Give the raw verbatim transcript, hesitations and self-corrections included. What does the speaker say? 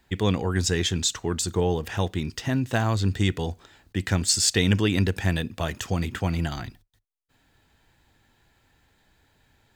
people and organizations towards the goal of helping ten thousand people become sustainably independent by twenty twenty-nine.